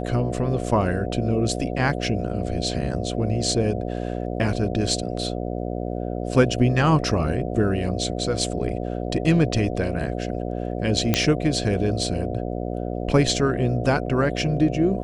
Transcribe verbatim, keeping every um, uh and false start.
come from the fire to notice the action of his hands when he said, "at a distance." Fledgeby now tried, very unsuccessfully, to imitate that action, as he shook his head and said, "Placed her in that direction, did you?"